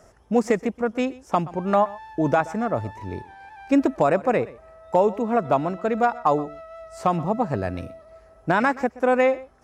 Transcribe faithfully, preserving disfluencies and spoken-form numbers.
मु सेतिप्रति संपूर्ण उदासीन रही किंतु परे परे कौतूहल दमन करने आउ संभव हेलानी। नाना क्षेत्र रे